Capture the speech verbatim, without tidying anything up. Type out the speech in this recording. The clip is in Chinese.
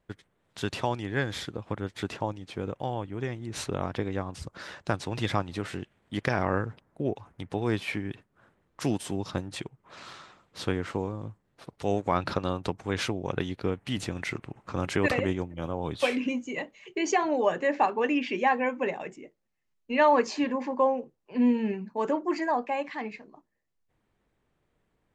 只挑你认识的，或者只挑你觉得哦有点意思啊这个样子，但总体上你就是一概而过，你不会去驻足很久。所以说，博物馆可能都不会是我的一个必经之路，可能只有特别对，有名的我会我去。理解。就像我对法国历史压根儿不了解，你让我去卢浮宫，嗯，我都不知道该看什么。